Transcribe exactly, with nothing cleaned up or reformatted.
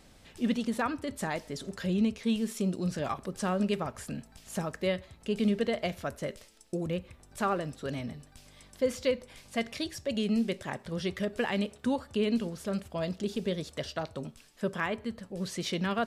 Über die gesamte Zeit des Ukraine-Krieges sind unsere Abozahlen gewachsen, sagt er gegenüber der F A Z, ohne Zahlen zu nennen. Fest steht, seit Kriegsbeginn betreibt Roger Köppel eine durchgehend russlandfreundliche Berichterstattung, verbreitet russische Narrative.